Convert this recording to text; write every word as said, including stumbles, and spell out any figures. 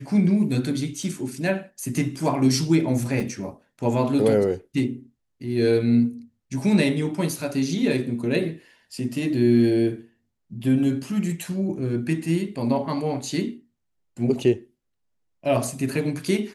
coup, nous, notre objectif, au final, c'était de pouvoir le jouer en vrai, tu vois, pour avoir de Ouais, ouais. l'authenticité. Et euh, du coup, on avait mis au point une stratégie avec nos collègues, c'était de, de ne plus du tout euh, péter pendant un mois entier. Donc, Ok. alors, c'était très compliqué.